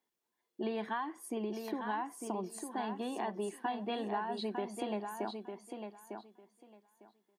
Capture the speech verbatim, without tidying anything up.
Les races et les, les sous-races sont distinguées à des fins d'élevage et de sélection.